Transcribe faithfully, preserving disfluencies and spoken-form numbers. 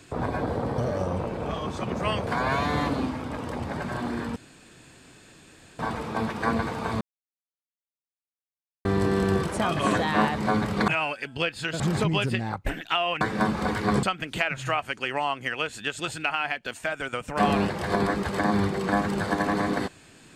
Uh-oh. Uh-oh, something's wrong. It sounds sad. No, it, Blitz, there's so Blitz, it, oh, something catastrophically wrong here. Listen, just listen to how I have to feather the throttle.